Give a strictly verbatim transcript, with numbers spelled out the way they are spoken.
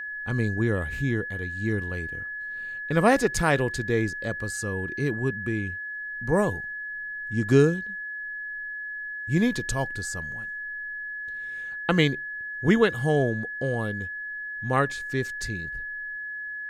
I mean, we are here at a year later. And if I had to title today's episode, it would be, Bro, you good? You need to talk to someone. I mean, we went home on March fifteenth,